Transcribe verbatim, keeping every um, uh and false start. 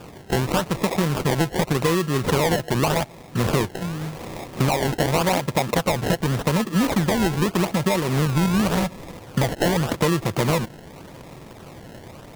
والكارت السخن مش موجود بشكل جيد والشوارع كلها نحاس. لو الكهرباء بتنقطع بشكل مستمر ممكن زي البيوت اللي احنا فيها، لان دي ليها مسألة مختلفة تماما.